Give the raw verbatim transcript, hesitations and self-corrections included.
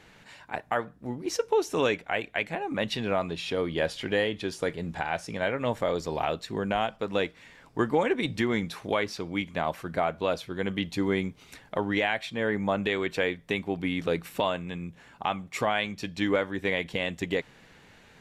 I, are were we supposed to like? I, I kind of mentioned it on the show yesterday, just like in passing, and I don't know if I was allowed to or not. But like, we're going to be doing twice a week now for God Bless. We're going to be doing a reactionary Monday, which I think will be like fun, and I'm trying to do everything I can to get